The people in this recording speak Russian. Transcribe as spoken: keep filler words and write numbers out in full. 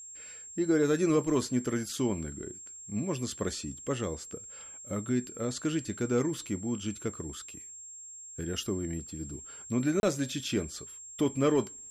И, говорят, один вопрос нетрадиционный, говорит. Можно спросить, пожалуйста. А, говорит, а скажите, когда русские будут жить как русские? Я говорю, а что вы имеете в виду? Ну, для нас, для чеченцев, тот народ,